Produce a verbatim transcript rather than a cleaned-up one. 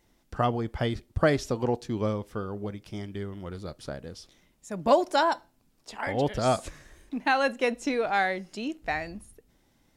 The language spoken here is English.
probably pay, priced a little too low for what he can do and what his upside is. So bolt up, Chargers. Bolt up. Now let's get to our defense.